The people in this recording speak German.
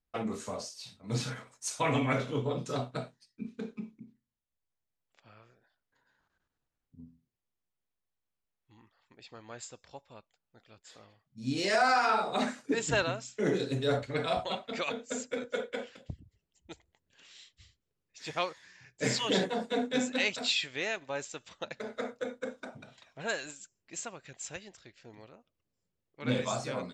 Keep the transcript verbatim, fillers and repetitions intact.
angefasst. Da müssen wir uns auch nochmal drüber unterhalten. Ich mein Meister Propp hat eine Glatze. Ja! Ist er das? Ja, klar. Oh Gott. Ich glaub, das ist, so, das ist echt schwer, Meister Propp. Es ist aber kein Zeichentrickfilm, oder? Oder nee, war es ja auch nicht.